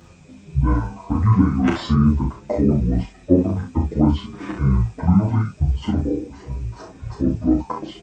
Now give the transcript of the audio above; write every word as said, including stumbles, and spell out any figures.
Then regulators said that the call was overly aggressive and clearly unsuitable for broadcast.